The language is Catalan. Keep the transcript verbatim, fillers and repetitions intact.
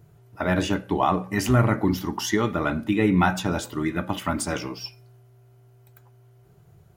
La Verge actual és la reconstrucció de l'antiga imatge destruïda pels francesos.